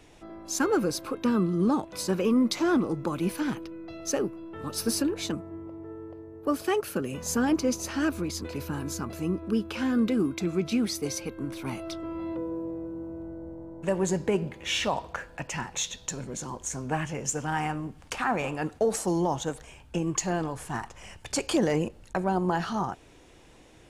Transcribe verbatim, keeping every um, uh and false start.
Some of us put down lots of internal body fat. So, what's the solution? Well, thankfully, scientists have recently found something we can do to reduce this hidden threat. There was a big shock attached to the results, and that is that I am carrying an awful lot of internal fat, particularly around my heart.